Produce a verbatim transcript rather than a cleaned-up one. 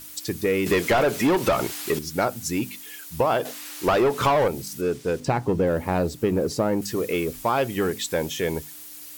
today. They've got a deal done. It is not Zeke, but La'el Collins, the, the tackle there, has been assigned to a five-year extension.